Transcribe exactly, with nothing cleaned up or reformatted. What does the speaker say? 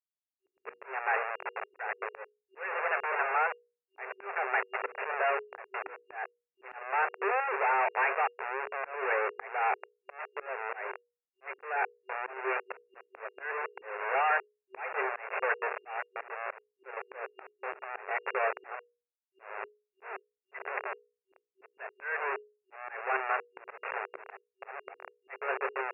looking at my practice. What is it going to be in a month? I still have my fifteen notes. I think it's that in a month. Ooh, wow, I got really great. I got something of like Nicola, the movie, the thirty, there we are. I didn't record this talk. I didn't really put it on next to our talk. It's that thirty, and I one month. Nicola did